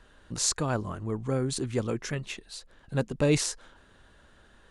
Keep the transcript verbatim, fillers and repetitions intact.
On the skyline were rows of yellow trenches, and at the base